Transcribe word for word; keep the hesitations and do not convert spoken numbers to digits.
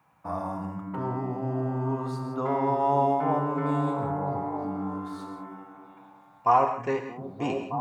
Sanctus Dominus. Parte B.